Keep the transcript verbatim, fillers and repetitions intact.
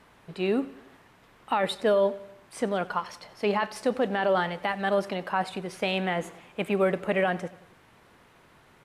do are still similar cost. So you have to still put metal on it. That metal is going to cost you the same as if you were to put it onto